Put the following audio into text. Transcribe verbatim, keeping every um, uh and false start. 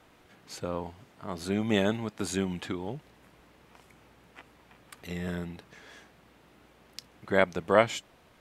So I'll zoom in with the zoom tool and grab the brush